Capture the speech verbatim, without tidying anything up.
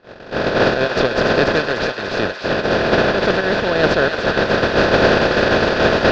So it's, it's been very exciting to see this. That's a very cool answer.